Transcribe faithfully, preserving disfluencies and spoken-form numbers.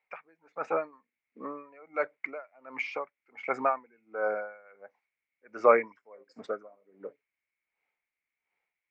تفتح business مثلًا إمم، يقول لك لأ أنا مش شرط مش لازم أعمل ال الdesign كويس، مش لازم أعمل ال